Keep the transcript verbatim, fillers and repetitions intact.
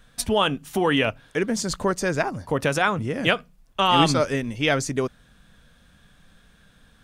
Next one for you. It'd have been since Cortez Allen. Cortez Allen. Yeah. Yep. Um, and, we saw, and he obviously did.